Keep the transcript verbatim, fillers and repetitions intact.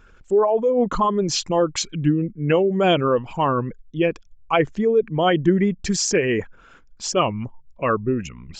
For although common snarks do no manner of harm, yet I feel it my duty to say some are boojums.